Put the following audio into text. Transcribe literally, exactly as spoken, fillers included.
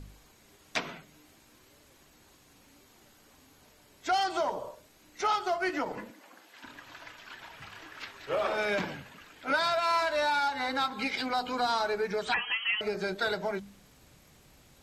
张总，张总杯酒。是啊。来来来来，那么你给我拉多了，那杯酒啥？在在telefonie.